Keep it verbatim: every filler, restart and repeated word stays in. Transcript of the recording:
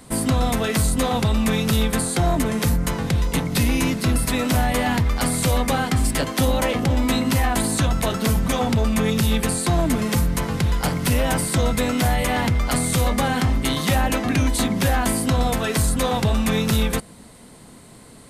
Снова и снова мы невесомы, и ты единственная особа, с которой у меня все по-другому. Мы невесомы, а ты особенная особа, и я люблю тебя снова и снова. Мы невесомы.